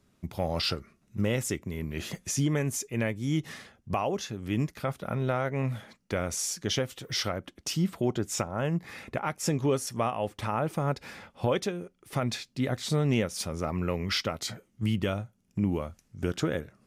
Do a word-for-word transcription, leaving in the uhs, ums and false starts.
Branche. Mäßig nämlich. Siemens Energie baut Windkraftanlagen. Das Geschäft schreibt tiefrote Zahlen. Der Aktienkurs war auf Talfahrt. Heute fand die Aktionärsversammlung statt. Wieder nur virtuell.